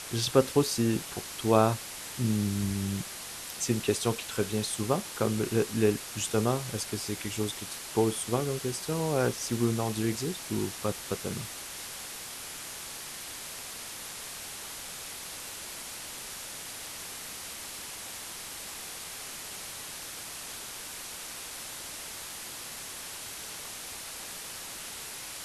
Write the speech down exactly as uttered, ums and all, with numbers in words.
Je sais pas trop si pour toi, hmm, c'est une question qui te revient souvent, comme le, le- justement, est-ce que c'est quelque chose que tu te poses souvent comme question, euh, si oui ou non Dieu existe, ou pas, pas tellement?